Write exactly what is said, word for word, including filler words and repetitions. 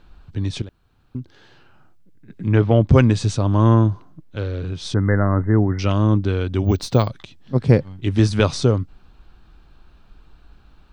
péninsule ne vont pas nécessairement euh, se mélanger aux gens de, de Woodstock. Okay. Et vice-versa.